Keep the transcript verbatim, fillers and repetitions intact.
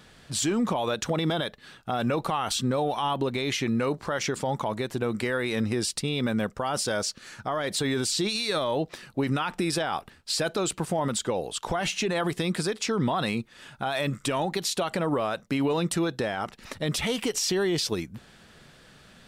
Zoom call, that twenty minute, uh, no cost, no obligation, no pressure phone call. Get to know Gary and his team and their process. All right, so you're the C E O. We've knocked these out. Set those performance goals. Question everything because it's your money. Uh, and don't get stuck in a rut. Be willing to adapt and take it seriously.